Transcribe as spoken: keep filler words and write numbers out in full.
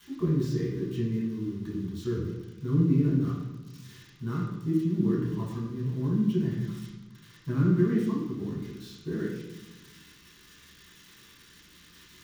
I'm going to say that Jimmy and Lou didn't deserve it. No, Nina, not. Not if you were to offer me an orange and a half. And I'm very fond of oranges. Very.